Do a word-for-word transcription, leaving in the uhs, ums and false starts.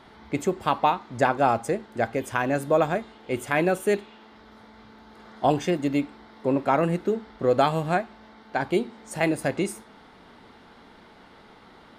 কিছু ফাঁপা জায়গা আছে যাকে সাইনাস বলা হয়। এই সাইনাসের অংশে যদি কোনো কারণ হেতু প্রদাহ হয় তাকেই সাইনোসাইটিস